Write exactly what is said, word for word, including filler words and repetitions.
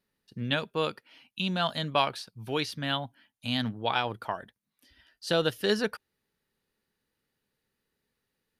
notebook, email inbox, voicemail, and wildcard. So the physical